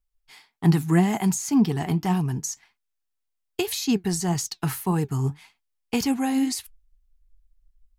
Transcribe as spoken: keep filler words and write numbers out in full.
and of rare and singular endowments. If she possessed a foible, it arose